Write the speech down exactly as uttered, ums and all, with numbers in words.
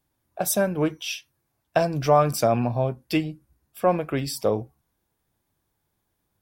a sandwich, and drank some hot tea from a crystal.